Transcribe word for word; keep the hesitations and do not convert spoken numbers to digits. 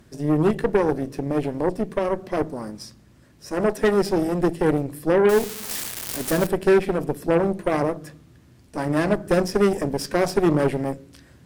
The unique ability to measure multi-product pipelines, simultaneously indicating flow rate, identification of the flowing product, dynamic density and viscosity measurement,